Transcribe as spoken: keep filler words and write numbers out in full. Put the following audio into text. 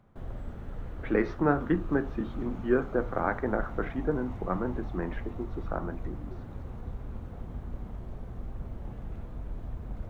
Plessner widmet sich in ihr der Frage nach verschiedenen Formen des menschlichen Zusammenlebens.